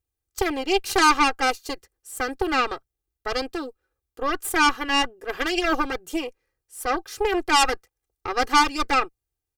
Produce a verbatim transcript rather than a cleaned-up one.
च निरीक्षाः काश्चित् सन्तु नाम, परन्तु प्रोत्साहनाग्रहणयोः मध्ये सौक्ष्म्यं तावत् अवधार्यताम्।